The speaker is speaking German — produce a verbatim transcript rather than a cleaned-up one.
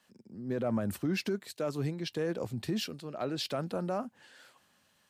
mir da mein Frühstück da so hingestellt auf den Tisch und so und alles stand dann da.